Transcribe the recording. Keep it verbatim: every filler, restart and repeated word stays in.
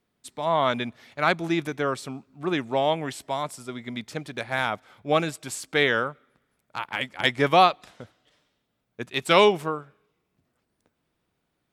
respond. And, and I believe that there are some really wrong responses that we can be tempted to have. One is despair. I, I, I give up. It, it's over.